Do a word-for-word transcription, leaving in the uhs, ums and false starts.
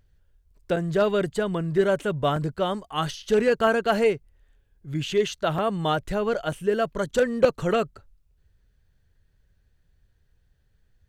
तंजावरच्या मंदिराचं बांधकाम आश्चर्यकारक आहे, विशेषतः माथ्यावर असलेला प्रचंड खडक.